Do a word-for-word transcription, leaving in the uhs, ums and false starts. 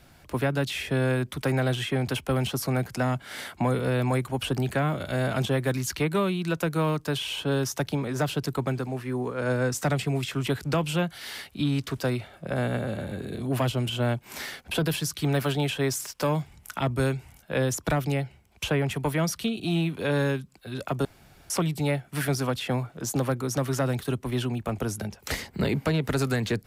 Powiadać. Tutaj należy się też pełen szacunek dla mo- mojego poprzednika Andrzeja Garlickiego i dlatego też z takim zawsze tylko będę mówił, staram się mówić o ludziach dobrze i tutaj e, uważam, że przede wszystkim najważniejsze jest to, aby e, sprawnie przejąć obowiązki i e, aby solidnie wywiązywać się z, nowego, z nowych zadań, które powierzył mi pan prezydent. No i panie prezydencie,